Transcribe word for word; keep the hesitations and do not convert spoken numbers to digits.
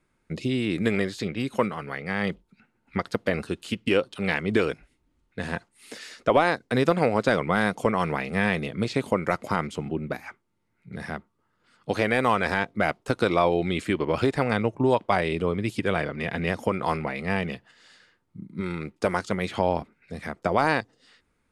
ที่หนึ่งในสิ่งที่คนอ่อนไหวง่ายมักจะเป็นคือคิดเยอะจนงานไม่เดินนะฮะแต่ว่าอันนี้ต้องทำความเข้าใจก่อนว่าคนอ่อนไหวง่ายเนี่ยไม่ใช่คนรักความสมบูรณ์แบบนะครับโอเคแน่นอนนะฮะแบบถ้าเกิดเรามีฟีลแบบว่าเฮ้ยทำงานลวกๆไปโดยไม่ได้คิดอะไรแบบนี้อันนี้คนอ่อนไหวง่ายเนี่ยจะมักจะไม่ชอบนะครับแต่ว่า